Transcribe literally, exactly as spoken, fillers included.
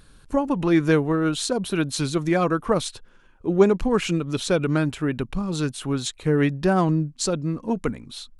Probably there were subsidences of the outer crust. When a portion of the sedimentary deposits was carried down, sudden openings